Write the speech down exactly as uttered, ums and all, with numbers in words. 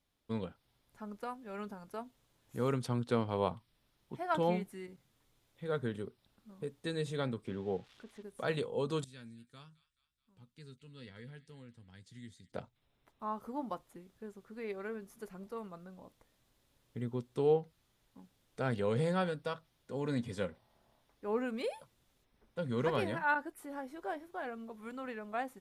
그런 거야. 장점? 여름 장점? 여름 장점 봐봐. 해가 보통 길지. 해가 길지. 어. 해 뜨는 시간도 길고 그치 그치. 빨리 어두워지지 않으니까 밖에서 좀 더 야외 활동을 더 많이 즐길 수 있다. 아 그건 맞지. 그래서 그게 여름엔 진짜 장점은 맞는 것 같아. 그리고 또 딱 어. 여행하면 딱 떠오르는 계절. 여름이? 딱 여름 하긴, 아니야? 아 그치. 아, 휴가 휴가 이런 거 물놀이 이런 거 할 수